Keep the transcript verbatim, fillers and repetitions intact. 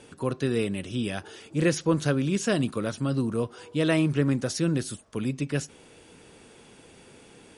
el corte de energía y responsabiliza a Nicolás Maduro y a la implementación de sus políticas